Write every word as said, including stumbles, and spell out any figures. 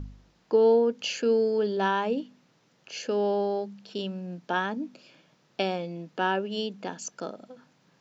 Goh Chiew Lye Cheo Kim Ban and Barry Desker